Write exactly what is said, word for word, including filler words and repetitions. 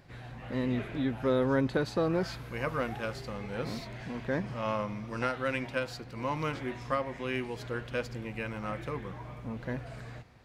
And you've, you've uh, run tests on this? We have run tests on this. Okay. Um, we're not running tests at the moment. We probably will start testing again in October. Okay.